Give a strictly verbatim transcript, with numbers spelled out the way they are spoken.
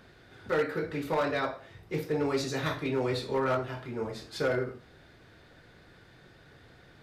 very quickly find out if the noise is a happy noise or an unhappy noise. So